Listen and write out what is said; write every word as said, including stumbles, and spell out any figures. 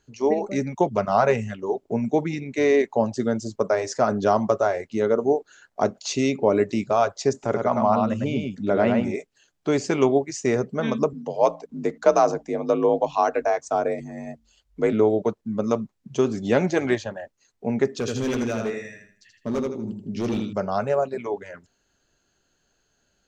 जो बिल्कुल। इनको बना रहे हैं लोग, उनको भी इनके कॉन्सिक्वेंसेस पता है, इसका अंजाम पता है कि अगर वो अच्छी क्वालिटी का, अच्छे स्तर घर का का माल माल नहीं नहीं लगाएंगे। लगाएंगे, तो इससे लोगों की सेहत में हम्म मतलब हम्म। बहुत दिक्कत आ सकती है। मतलब लोगों को हार्ट अटैक्स आ रहे हैं भाई, लोगों को मतलब जो यंग जनरेशन है उनके चश्मे चश्मे लग लग जा जा रहे रहे हैं। हैं। मतलब मतलब जो जो बनाने वाले लोग हैं